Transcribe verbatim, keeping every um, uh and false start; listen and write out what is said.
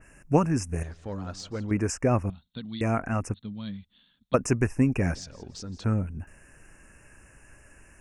What is there for us when we discover that we are out of the way, but to bethink ourselves and turn?